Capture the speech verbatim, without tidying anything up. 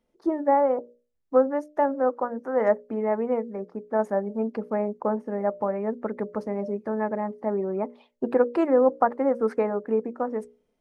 Quién sabe, pues ves tan feo con esto de las pirámides de Egipto, o sea, dicen que fue construida por ellos porque pues se necesita una gran sabiduría y creo que luego parte de sus jeroglíficos es